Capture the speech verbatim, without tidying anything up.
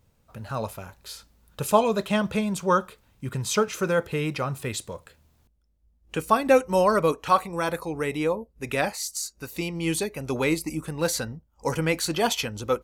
in Halifax. To follow the campaign's work, you can search for their page on Facebook. To find out more about Talking Radical Radio, the guests, the theme music, and the ways that you can listen, or to make suggestions about